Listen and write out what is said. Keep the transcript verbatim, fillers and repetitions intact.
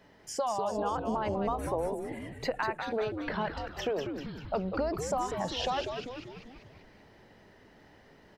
saw, not my muscles, to actually cut through. A good saw has sharp